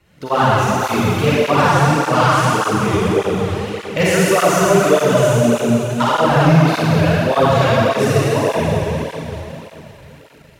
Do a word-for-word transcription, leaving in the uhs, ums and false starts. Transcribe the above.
Tuas, que quase, quase superior. Essa situação de assim, aparentemente pode acontecer qualquer.